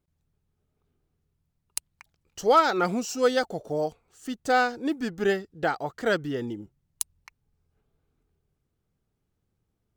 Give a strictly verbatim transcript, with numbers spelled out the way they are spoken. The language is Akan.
Toa a n'ahosuo yɛ kɔkɔɔ, fitaa ne bibire da ɔkra bi anim.